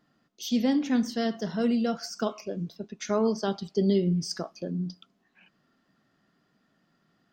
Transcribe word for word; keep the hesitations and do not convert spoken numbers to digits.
She then transferred to Holy Loch, Scotland for patrols out of Dunoon, Scotland.